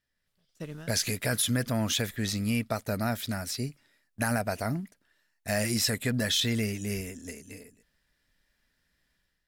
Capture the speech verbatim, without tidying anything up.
Absolument. Parce que quand tu mets ton chef cuisinier partenaire financier dans la patente, euh, il s'occupe d'acheter les, les, les, les,